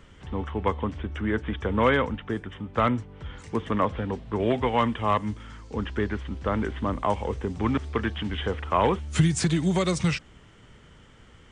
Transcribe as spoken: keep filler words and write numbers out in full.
Im Oktober konstituiert sich der Neue und spätestens dann muss man aus seinem Büro geräumt haben und spätestens dann ist man auch aus dem bundespolitischen Geschäft raus. Für die C D U war das eine